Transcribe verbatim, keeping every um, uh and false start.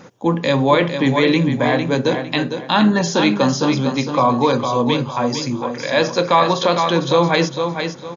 could avoid prevailing bad weather and unnecessary concerns with the cargo absorbing high seawater. As the cargo starts to absorb high